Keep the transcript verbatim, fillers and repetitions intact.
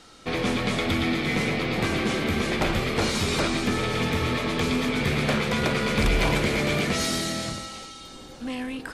Merry